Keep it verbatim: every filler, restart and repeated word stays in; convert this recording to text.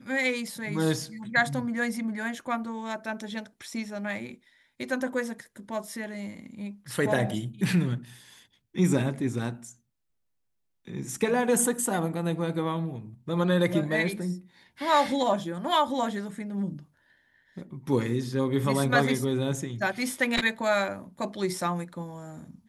É isso, é isso. Mas, Eles gastam milhões e milhões quando há tanta gente que precisa, não é? E, e tanta coisa que, que pode ser em, em- que se feita pode aqui, investir. não é? Exato, exato. Se calhar esse é que sabem quando é que vai acabar o mundo. Da maneira que É isso. investem, Não há o relógio, não há o relógio do fim do mundo. pois, já ouvi falar Isso, em mas qualquer isso, coisa assim. exato, isso tem a ver com a, com a poluição e com a,